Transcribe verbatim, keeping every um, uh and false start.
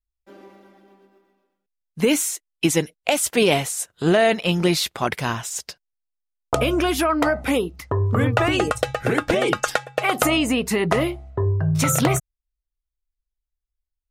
This is an S B S Learn English podcast. English on repeat. Repeat. Repeat. It's easy to do. Just listen.